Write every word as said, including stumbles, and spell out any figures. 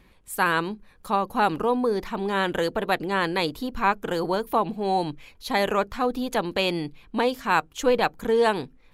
สามขอความร่วมมือทำงานหรือปฏิบัติงานในที่พักหรือ work from home ใช้รถเท่าที่จำเป็นไม่ขับช่วยดับเครื่อง